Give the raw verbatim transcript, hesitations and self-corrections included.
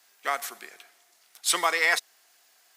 God forbid. Somebody asked